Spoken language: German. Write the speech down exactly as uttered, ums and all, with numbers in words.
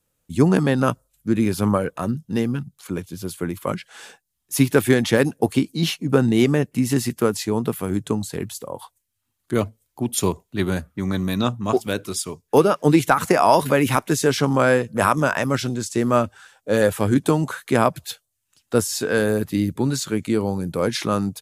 junge Männer, würde ich jetzt einmal annehmen, vielleicht ist das völlig falsch, sich dafür entscheiden, okay, ich übernehme diese Situation der Verhütung selbst auch. Ja, gut so, liebe jungen Männer, macht o- weiter so. Oder? Und ich dachte auch, weil ich habe das ja schon mal, wir haben ja einmal schon das Thema äh, Verhütung gehabt, dass äh, die Bundesregierung in Deutschland